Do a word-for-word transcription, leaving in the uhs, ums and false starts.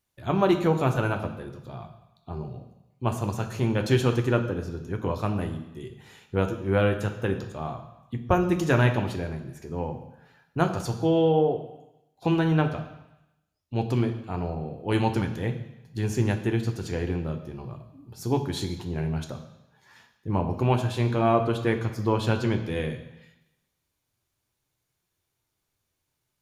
あんまり共感されなかったりとか、あの、まあ、その作品が抽象的だったりするとよくわかんないって言わ、言われちゃったりとか、一般的じゃないかもしれないんですけど、なんかそこをこんなになんか求め、あの、追い求めて純粋にやってる人たちがいるんだっていうのがすごく刺激になりました。で、まあ僕も写真家として活動し始めて、